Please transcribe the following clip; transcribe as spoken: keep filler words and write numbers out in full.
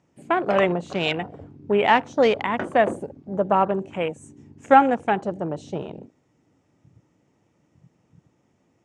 front-loading machine, we actually access the bobbin case from the front of the machine.